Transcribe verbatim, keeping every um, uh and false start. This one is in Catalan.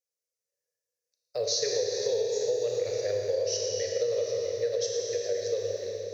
El seu autor fou en Rafael Bosch, membre de la família dels propietaris del molí.